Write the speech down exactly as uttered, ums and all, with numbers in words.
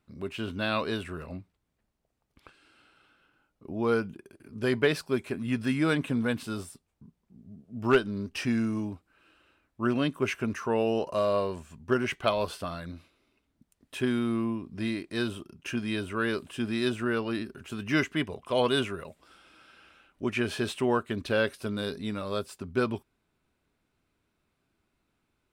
which is now Israel, would they basically, the U N convinces Britain to relinquish control of British Palestine to the is to the Israel to the Israeli to the Jewish people, call it Israel, which is historic in text, and the, you know that's the biblical